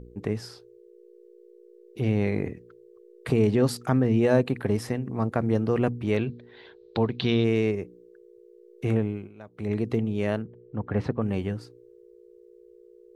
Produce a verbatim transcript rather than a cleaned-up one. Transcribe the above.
eh, que ellos a medida de que crecen van cambiando la piel porque el- la piel que tenían no crece con ellos.